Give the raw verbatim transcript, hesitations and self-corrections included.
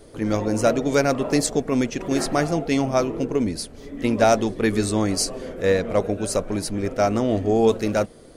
Crime organizado, e o governador tem se comprometido com isso, mas não tem honrado o compromisso. Tem dado previsões é, para o concurso da Polícia Militar, não honrou, tem dado